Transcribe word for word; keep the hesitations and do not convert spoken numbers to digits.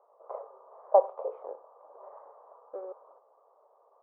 vegetation. Mm.